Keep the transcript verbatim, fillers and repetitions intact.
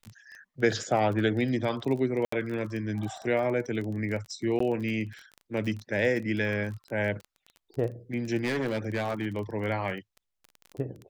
Versatile, quindi tanto lo puoi trovare in un'azienda industriale, telecomunicazioni, una ditta edile, cioè Sì, l'ingegnere dei materiali lo troverai. sì.